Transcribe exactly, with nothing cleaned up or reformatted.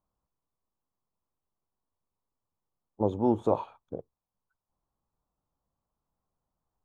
مظبوط صح.